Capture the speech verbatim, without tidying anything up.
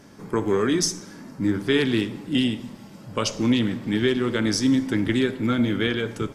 prokurorisë, niveli i bashkëpunimit, niveli i organizimit të ngrihet në nivele të